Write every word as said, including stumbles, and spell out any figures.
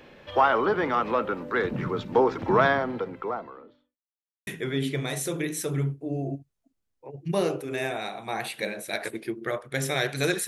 While living on London Bridge was both grand and glamorous. Eu vejo que é mais sobre, sobre o, o, o manto, né? A, a máscara, saca? Do que o próprio personagem. Apesar dele